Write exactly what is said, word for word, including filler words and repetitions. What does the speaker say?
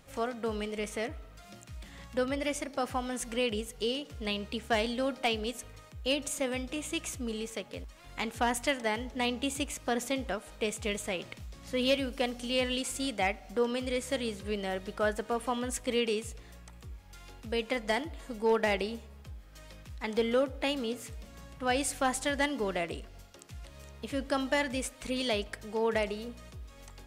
for domain racer. Domain racer performance grade is A ninety-five, load time is eight hundred seventy-six milliseconds and faster than ninety-six percent of tested site. So here you can clearly see that Domain Racer is winner because the performance grade is better than GoDaddy and the load time is twice faster than GoDaddy. If you compare these three like GoDaddy,